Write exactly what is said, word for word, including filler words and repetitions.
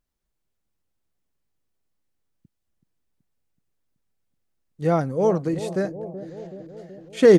Yani orada işte şey